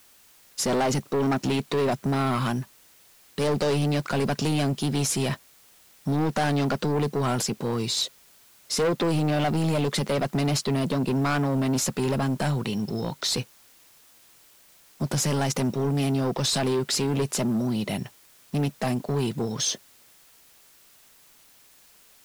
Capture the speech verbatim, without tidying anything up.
Sellaiset pulmat liittyivät maahan, peltoihin, jotka olivat liian kivisiä, multaan, jonka tuuli puhalsi pois, seutuihin, joilla viljelykset eivät menestyneet jonkin maanuumenissa piilevän taudin vuoksi. Mutta sellaisten pulmien joukossa oli yksi ylitse muiden, nimittäin kuivuus.